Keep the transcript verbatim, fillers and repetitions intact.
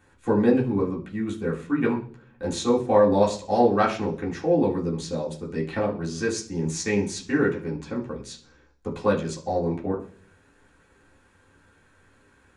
For men who have abused their freedom and so far lost all rational control over themselves that they cannot resist the insane spirit of intemperance, the pledge is all important.